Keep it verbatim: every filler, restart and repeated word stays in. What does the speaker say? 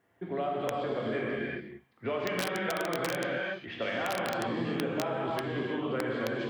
Vinculados ao seu gabinete. Jorginho Neto e Carlos Zé estranharam-se no segundo detalhe do segundo turno da eleição.